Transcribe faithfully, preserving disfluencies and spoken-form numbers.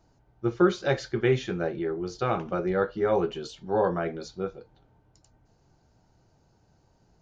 The first excavation that year was done by the archaeologist Roar Magnus Vifot.